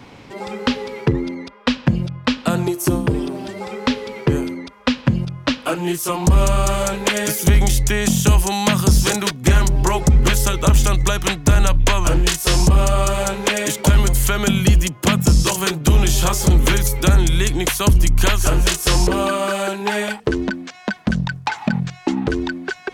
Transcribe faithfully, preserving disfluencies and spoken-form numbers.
I need some, yeah. I need some money. Deswegen steh ich auf und mach es, wenn du gern broke bist. Halt Abstand, bleib in deiner Bubble. I need some money. Ich teil mit Family die Patte, doch wenn du nicht hassen willst, dann leg nix auf die Kasse. I need some money.